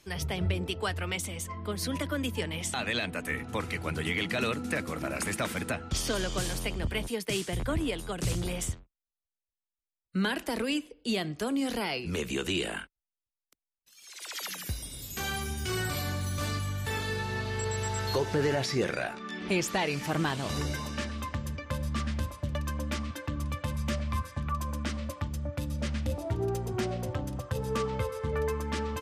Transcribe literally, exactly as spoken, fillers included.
Hasta en veinticuatro meses. Consulta condiciones. Adelántate, porque cuando llegue el calor te acordarás de esta oferta. Solo con los tecnoprecios de Hipercor y El Corte Inglés. Marta Ruiz y Antonio Ray. Mediodía. Cope de la Sierra. Estar informado.